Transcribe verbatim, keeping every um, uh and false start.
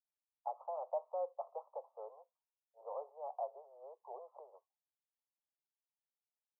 Après un passage par Carcassonne, il revient à Béliers pour une saison.